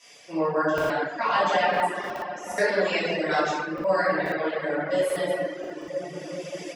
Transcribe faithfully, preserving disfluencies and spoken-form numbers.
when we're working on projects, certainly if you're an entrepreneur and you're running your own business,